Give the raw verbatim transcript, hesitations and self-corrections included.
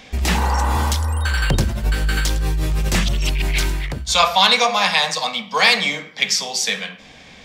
So I finally got my hands on the brand new Pixel seven.